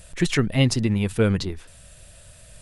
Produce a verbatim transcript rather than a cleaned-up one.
Tristram answered in the affirmative.